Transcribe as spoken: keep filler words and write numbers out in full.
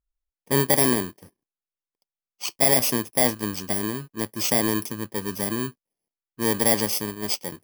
Temperamenty. Spela się w każdym zdaniu, napisanym czy wypowiedzianym, wyobraża się następnie.